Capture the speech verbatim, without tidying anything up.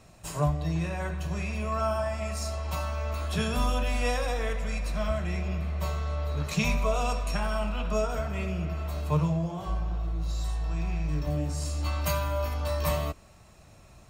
From the earth we rise, to the earth returning. We'll keep a candle burning for the ones we miss.